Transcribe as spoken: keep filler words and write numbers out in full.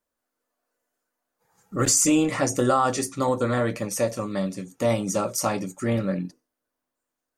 Racine has the largest North American settlement of Danes outside of Greenland.